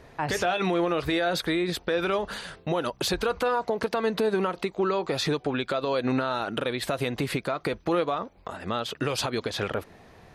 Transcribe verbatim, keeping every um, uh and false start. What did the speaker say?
¿Qué tal? Muy buenos días, Cris, Pedro. Bueno, se trata concretamente de un artículo que ha sido publicado en una revista científica que prueba, además, lo sabio que es el reflejo.